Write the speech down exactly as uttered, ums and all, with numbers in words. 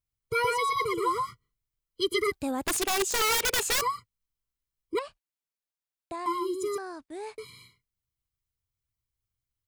大丈夫だよ。いつだって私が一緒にやるでしょ。ね。大丈夫。